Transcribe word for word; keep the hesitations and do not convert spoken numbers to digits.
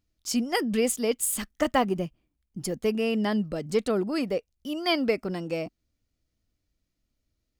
ಚಿನ್ನದ್ bracelet ಸಖತ್ತಾಗಿದೆ! ಜೊತೆಗೆ ನನ್ ಬಜೆಟ್ಟೊಳ್ಗೂ ಇದೆ, ಇನ್ನೇನ್ ಬೇಕು ನಂಗೆ!